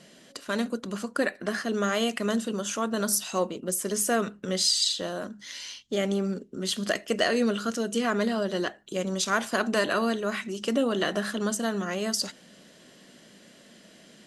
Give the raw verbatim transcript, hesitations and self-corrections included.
فانا كنت بفكر ادخل معايا كمان في المشروع ده ناس صحابي، بس لسه مش يعني مش متأكدة قوي من الخطوة دي هعملها ولا لا. يعني مش عارفة ابدأ الاول لوحدي كده ولا ادخل مثلا معايا